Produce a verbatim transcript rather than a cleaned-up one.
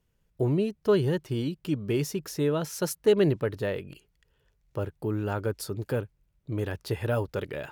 उम्मीद तो यह थी कि बेसिक सेवा सस्ते में निपट जाएगी, पर कुल लागत सुनकर मेरा चेहरा उतर गया।